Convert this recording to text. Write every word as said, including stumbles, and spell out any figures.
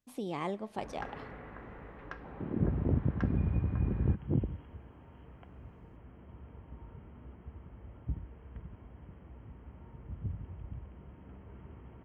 si algo fallara.